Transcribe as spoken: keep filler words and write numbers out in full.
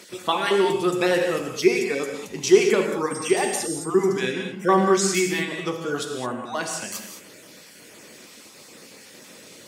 filed the bed of Jacob, Jacob rejects Reuben from receiving the firstborn blessing.